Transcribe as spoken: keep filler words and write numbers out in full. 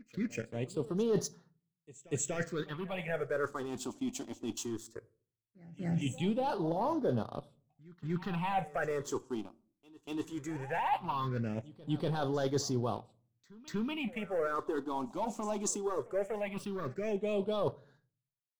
future, right? So for me, it's it starts with everybody can have a better financial future if they choose to. Yes. You do that long enough, you can have financial freedom. And if you do that long enough, you can have legacy wealth. Too many people are out there going, go for legacy wealth, go for legacy wealth, go, go, go.